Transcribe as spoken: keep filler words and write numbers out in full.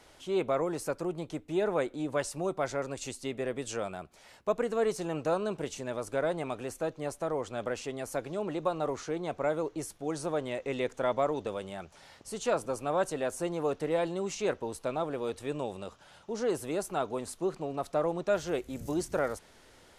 Ей боролись сотрудники первой и восьмой пожарных частей Биробиджана. По предварительным данным, причиной возгорания могли стать неосторожное обращение с огнем либо нарушение правил использования электрооборудования. Сейчас дознаватели оценивают реальный ущерб и устанавливают виновных. Уже известно, огонь вспыхнул на втором этаже и быстро распространился.